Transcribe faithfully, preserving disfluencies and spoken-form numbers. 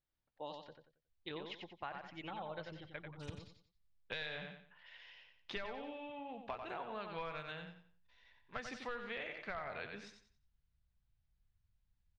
posta, eu, tipo, paro de seguir na hora, assim, já pego o ranço. É. Que é o padrão agora, né? Mas se for ver, cara, eles.